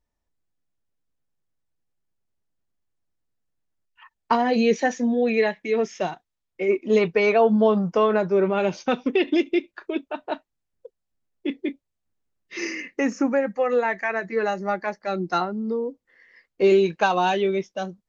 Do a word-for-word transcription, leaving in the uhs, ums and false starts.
Ay, esa es muy graciosa. Eh, le pega un montón a tu hermana esa película. Es súper por la cara, tío, las vacas cantando, el caballo que está